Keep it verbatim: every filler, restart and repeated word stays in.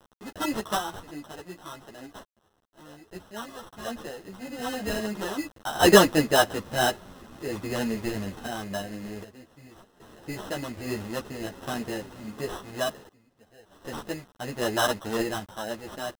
Because the class is incredibly confident, uh, it's not like that. Is he the only guy like that? I don't think Doctor Pat is the only villain in town, Madam Reed. I think he's, he's someone who is looking at trying to disrupt the system. I think there are a lot of great oncologists out